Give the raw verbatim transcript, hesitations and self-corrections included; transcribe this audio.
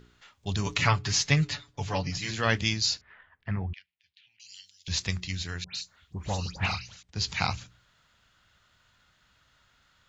We'll do a count distinct over all these user I Ds, and we'll get the total number of distinct users who follow the path, this path.